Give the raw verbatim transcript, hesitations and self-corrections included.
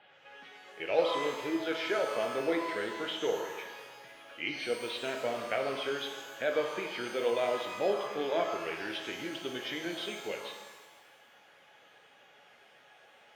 It also includes a shelf on the weight tray for storage. Each of the Snap-on balancers have a feature that allows multiple operators to use the machine in sequence.